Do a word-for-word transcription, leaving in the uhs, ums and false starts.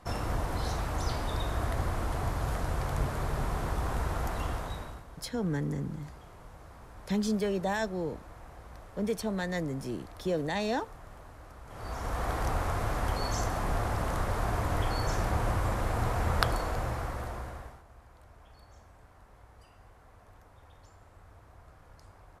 처음 만났네. 당신 저기 나하고 언제 처음 만났는지 기억나요?